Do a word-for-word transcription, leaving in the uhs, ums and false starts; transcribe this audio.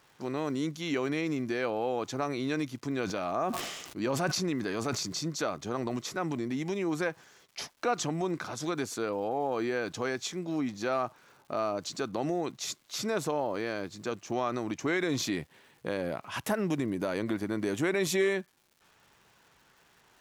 분은 인기 연예인인데요. 저랑 인연이 깊은 여자 여사친입니다. 여사친 진짜 저랑 너무 친한 분인데 이분이 요새 축가 전문 가수가 됐어요. 예, 저의 친구이자 아, 진짜 너무 치, 친해서 예, 진짜 좋아하는 우리 조혜련 씨, 예, 핫한 분입니다. 연결되는데요. 조혜련 씨.